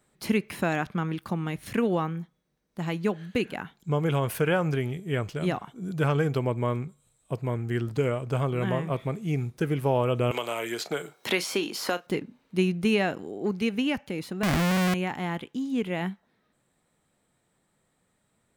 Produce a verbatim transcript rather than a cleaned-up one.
tryck för att man vill komma ifrån det här jobbiga. Man vill ha en förändring egentligen. Ja. Det handlar inte om att man, att man vill dö. Det handlar Nej. om att man inte vill vara där man är just nu. Precis, så att det, det är ju det, och det vet jag ju så väl. När jag är i det